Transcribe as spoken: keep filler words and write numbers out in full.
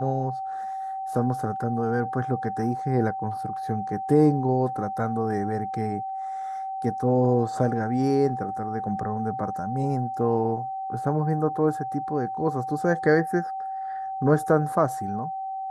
Estamos tratando de ver, pues, lo que te dije de la construcción que tengo, tratando de ver que, que todo salga bien, tratar de comprar un departamento. Estamos viendo todo ese tipo de cosas. Tú sabes que a veces no es tan fácil, ¿no?